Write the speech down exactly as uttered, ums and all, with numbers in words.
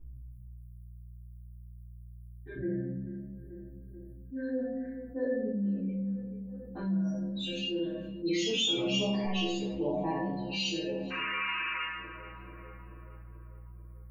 那那你，嗯，就是你是什么时候开始学做饭的？你是？